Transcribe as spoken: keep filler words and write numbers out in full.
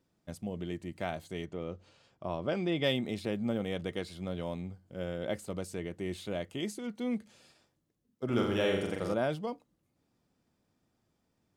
Mobility Kft-től a vendégeim, és egy nagyon érdekes és nagyon uh, extra beszélgetésre készültünk. Örülök, hogy eljöttetek az adásba.